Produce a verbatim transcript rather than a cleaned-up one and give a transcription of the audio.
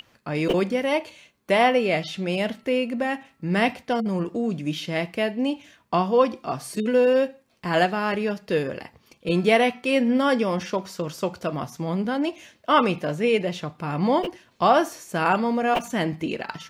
A jó gyerek teljes mértékben megtanul úgy viselkedni, ahogy a szülő elvárja tőle. Én gyerekként nagyon sokszor szoktam azt mondani, amit az édesapám mond, az számomra a szentírás.